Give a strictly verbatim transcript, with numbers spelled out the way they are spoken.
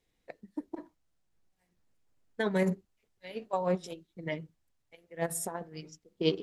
Não, mas não é igual a gente, né? É engraçado isso, porque